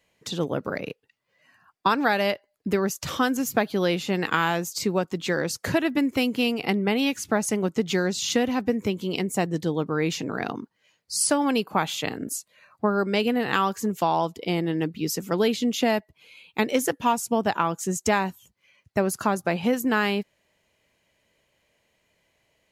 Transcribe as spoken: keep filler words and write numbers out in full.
to deliberate. On Reddit, there was tons of speculation as to what the jurors could have been thinking, and many expressing what the jurors should have been thinking inside the deliberation room. So many questions. Were Megan and Alex involved in an abusive relationship? And is it possible that Alex's death that was caused by his knife